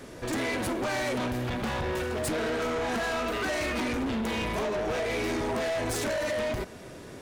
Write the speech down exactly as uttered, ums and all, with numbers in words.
Dreams away, turn around, baby, for the way you went straight.